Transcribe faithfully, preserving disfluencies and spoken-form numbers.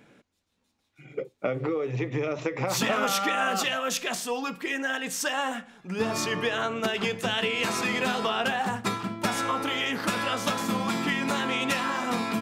Огонь, ребята, девушка, девушка с улыбкой на лице. Для тебя на гитаре я сыграл баре. Посмотри хоть разок с улыбкой на меня.